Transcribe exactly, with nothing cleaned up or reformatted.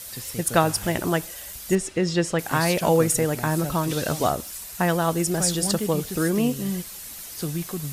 It's God's plan. I'm like, this is just like, I always say, like, I'm a conduit of love. I allow these messages to flow through me. So we could